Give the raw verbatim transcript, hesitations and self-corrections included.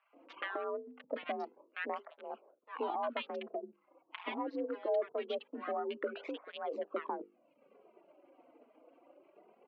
the Fed, Maximus, they're all behind him. The head really goes for this war with increasing lightness of heart.